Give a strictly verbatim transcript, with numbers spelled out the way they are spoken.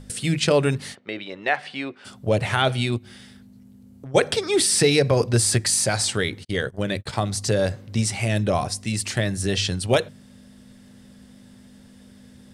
a few children, maybe a nephew, what have you. What can you say about the success rate here when it comes to these handoffs, these transitions? What